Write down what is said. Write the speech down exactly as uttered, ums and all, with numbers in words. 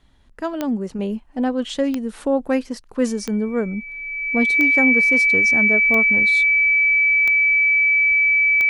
Come along with me, and I will show you the four greatest quizzes in the room, my two younger sisters and their partners.